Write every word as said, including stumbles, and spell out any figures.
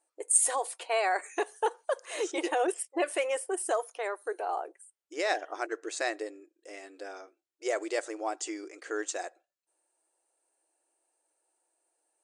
it's self-care. You know, sniffing is the self-care for dogs. Yeah, one hundred percent. And, and uh, yeah, we definitely want to encourage that.